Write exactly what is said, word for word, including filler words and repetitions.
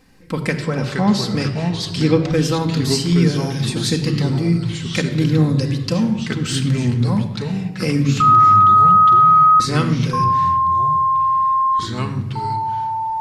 pour quatre fois la France, mais qui représente aussi euh, sur cette étendue quatre millions d'habitants, tous musulmans, et une zone de